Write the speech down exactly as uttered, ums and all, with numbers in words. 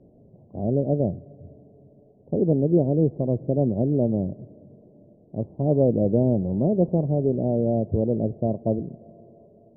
على الأذان. طيب النبي عليه الصلاة والسلام علم أصحاب الأذان وما ذكر هذه الآيات ولا الأذكار قبل.